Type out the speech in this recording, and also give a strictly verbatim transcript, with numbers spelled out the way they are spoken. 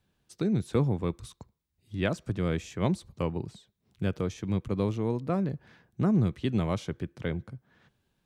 частину цього випуску. Я сподіваюся, що вам сподобалось. Для того, щоб ми продовжували далі, нам необхідна ваша підтримка.